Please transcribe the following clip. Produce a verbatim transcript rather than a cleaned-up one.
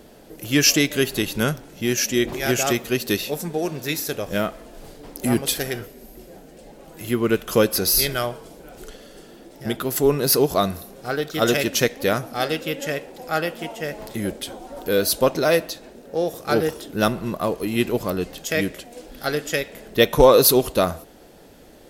Hier stehe ich richtig, ne? Hier stehe ja, hier steh ich richtig. Auf dem Boden, siehst du doch. Ja. Da Gut. musst du hin. Hier, wo das Kreuz ist. Genau. Ja. Mikrofon ist auch an. Alles gecheckt. Alles gecheckt, ja? Alles gecheckt, alles gecheckt. Gut. Äh, Spotlight? Auch alles. Lampen, geht auch alles. Check. Gut. Alle check. Der Chor ist auch da.